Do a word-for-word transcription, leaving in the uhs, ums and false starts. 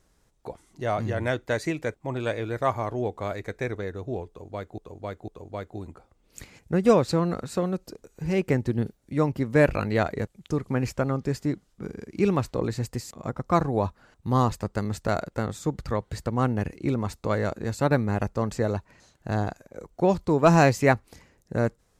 Ja, mm. ja näyttää siltä, että monilla ei ole rahaa, ruokaa eikä terveydenhuoltoa, vai, vai, vai kuinka? No joo, se on, se on nyt heikentynyt jonkin verran, ja, ja Turkmenistan on tietysti ilmastollisesti aika karua maasta, tämmöistä subtrooppista manner-ilmastoa, ja, ja sademäärät on siellä ää, kohtuu vähäisiä. Ää,